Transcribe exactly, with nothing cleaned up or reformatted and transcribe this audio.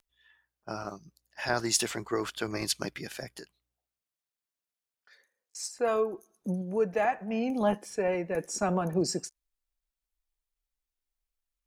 um, how these different growth domains might be affected. So would that mean, let's say, that someone who's